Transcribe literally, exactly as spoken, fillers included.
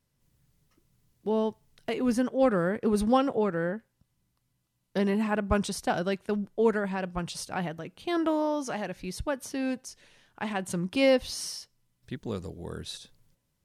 Well, it was an order. It was one order. And it had a bunch of stuff. Like the order had a bunch of stuff. I had like candles. I had a few sweatsuits. I had some gifts. People are the worst.